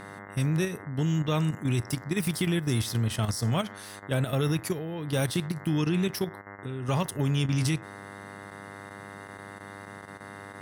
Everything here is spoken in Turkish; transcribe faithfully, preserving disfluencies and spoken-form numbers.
hem de bundan ürettikleri fikirleri değiştirme şansın var. Yani aradaki o gerçeklik duvarıyla çok rahat oynayabilecek